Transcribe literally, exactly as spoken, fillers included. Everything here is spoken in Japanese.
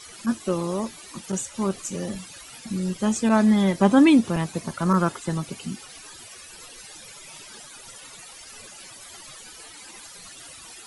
あと、あとスポーツ。うん、私はね、バドミントンやってたかな、学生の時に。